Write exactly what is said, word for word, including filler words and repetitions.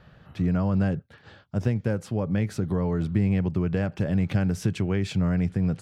you know, and that I think that's what makes a grower is being able to adapt to any kind of situation or anything that's